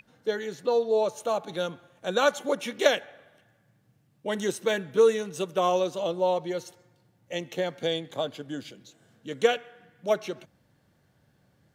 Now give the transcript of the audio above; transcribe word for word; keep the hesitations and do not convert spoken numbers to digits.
There is no law stopping them, and that's what you get when you spend billions of dollars on lobbyists and campaign contributions. You get what you pay.